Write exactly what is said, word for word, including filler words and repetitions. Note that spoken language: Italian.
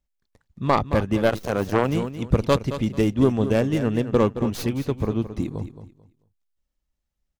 ma per diverse ragioni i prototipi dei due modelli non ebbero alcun seguito produttivo.